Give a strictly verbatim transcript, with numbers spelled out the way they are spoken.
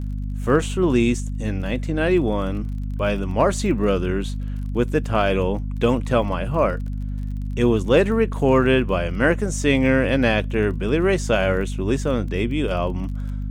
first released in nineteen ninety-one by the Marcy Brothers with the title Don't Tell My Heart. It was later recorded by American singer and actor Billy Ray Cyrus, released on a debut album